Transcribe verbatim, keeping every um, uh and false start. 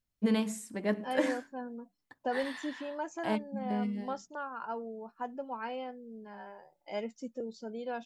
ناس بجد. ايوه فاهمة. طب انتي في مثلا آه، مصنع او حد معين آه، عرفتي توصلي له